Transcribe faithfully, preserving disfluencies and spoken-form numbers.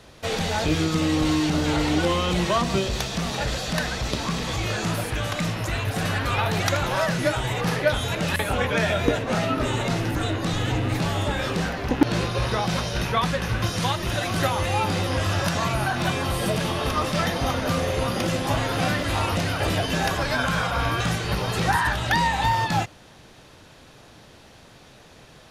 Two, one, bump it. Go, go, drop, drop it. Bump it till you drop.